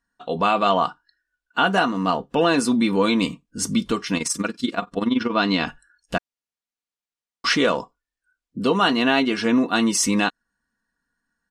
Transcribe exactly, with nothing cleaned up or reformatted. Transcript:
obávala. Adam mal plné zuby vojny, zbytočnej smrti a ponižovania, tak ušiel. Doma nenájde ženu ani syna.